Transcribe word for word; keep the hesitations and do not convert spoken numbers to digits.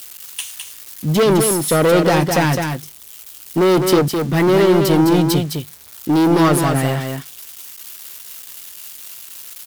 James chọrọ ịga Chad, na-eche banyere njem ije n'ime ọzara ya.